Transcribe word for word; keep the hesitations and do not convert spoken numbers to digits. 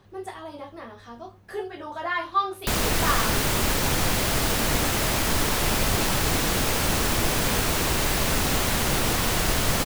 มันจะอะไรนักหนาคะก็ขึ้นไปดูก็ได้ห้องสี่สิบสาม